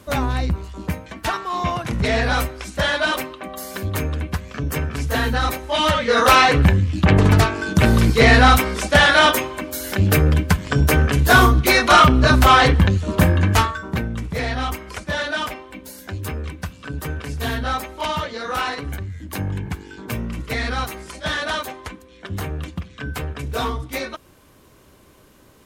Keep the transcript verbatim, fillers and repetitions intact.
Right. Come on. Get up, stand up. Stand up for your right. Get up, stand up. Don't give up the fight. Get up, stand up. Stand up for your right. Get up, stand up. Don't give up.